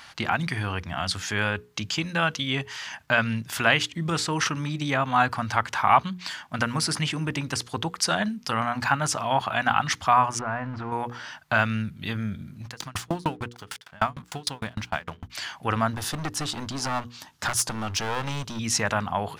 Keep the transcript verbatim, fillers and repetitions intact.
die Angehörigen, also für die Kinder, die ähm, vielleicht über Social Media mal Kontakt haben. Und dann muss es nicht unbedingt das Produkt sein, sondern dann kann es auch eine Ansprache sein, so, ähm, dass man Vorsorge trifft, ja? Vorsorgeentscheidungen. Oder man befindet sich in dieser Customer Journey, die es ja dann auch